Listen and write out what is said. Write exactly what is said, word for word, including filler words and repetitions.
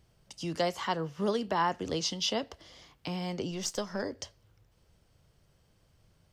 you guys had a really bad relationship and you're still hurt.